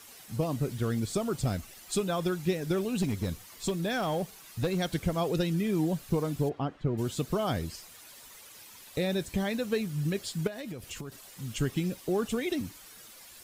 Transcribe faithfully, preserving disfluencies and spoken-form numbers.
bump during the summertime. So now they're they're losing again. So now they have to come out with a new quote-unquote October surprise. And it's kind of a mixed bag of trick, tricking or treating.